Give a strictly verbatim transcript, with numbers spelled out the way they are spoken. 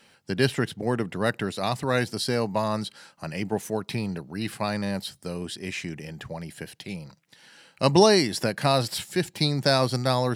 The district's board of directors authorized the sale of bonds on April fourteenth to refinance those issued in twenty fifteen. A blaze that caused fifteen thousand dollars